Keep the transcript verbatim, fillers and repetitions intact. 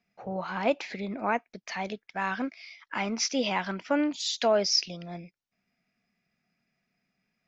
Hoheit für den Ort beteiligt waren einst die Herren von Steußlingen.